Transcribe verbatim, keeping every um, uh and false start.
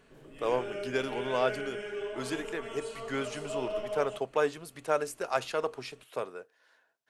Tamam mı? Giderdik onun ağacını. Özellikle hep bir gözcümüz olurdu. Bir tane toplayıcımız, bir tanesi de aşağıda poşet tutardı.